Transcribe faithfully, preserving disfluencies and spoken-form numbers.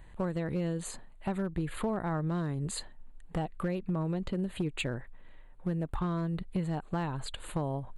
or there is, ever before our minds, that great moment in the future, when the pond is at last full.